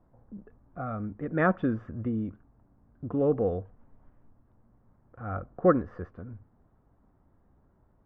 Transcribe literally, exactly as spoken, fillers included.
um, it matches the global uh, coordinate system